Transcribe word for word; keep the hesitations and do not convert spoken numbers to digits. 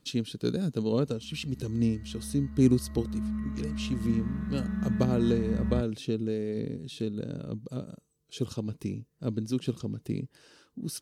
אנשים שאתה יודע, אתה רואה את האנשים שמתאמנים, שעושים פעילות ספורטיבית, בגילאים שבעים, הבעל, הבעל של, של, של חמתי, הבן זוג של חמתי, הוא